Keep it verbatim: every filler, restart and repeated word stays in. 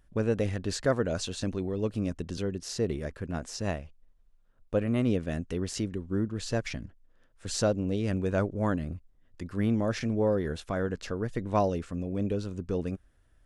Whether they had discovered us or simply were looking at the deserted city, I could not say. But in any event, they received a rude reception, for suddenly and without warning, the green Martian warriors fired a terrific volley from the windows of the building.